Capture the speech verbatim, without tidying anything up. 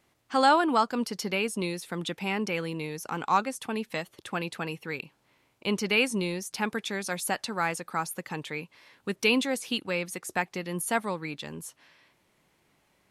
Hello and welcome to today's news from Japan Daily News on August twenty-fifth, twenty twenty-three. In today's news, temperatures are set to rise across the country, with dangerous heat waves expected in several regions.